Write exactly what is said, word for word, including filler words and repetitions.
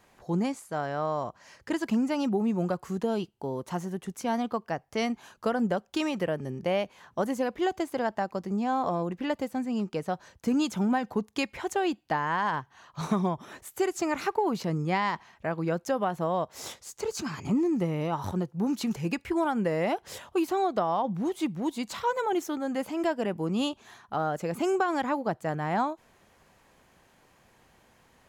보냈어요. 그래서 굉장히 몸이 뭔가 굳어있고 자세도 좋지 않을 것 같은 그런 느낌이 들었는데 어제 제가 필라테스를 갔다 왔거든요. 어, 우리 필라테스 선생님께서 등이 정말 곧게 펴져 있다. 어, 스트레칭을 하고 오셨냐? 라고 여쭤봐서 스트레칭 안 했는데 아, 나 몸 지금 되게 피곤한데 어, 이상하다. 뭐지 뭐지 차 안에만 있었는데 생각을 해보니 어, 제가 생방을 하고 갔잖아요.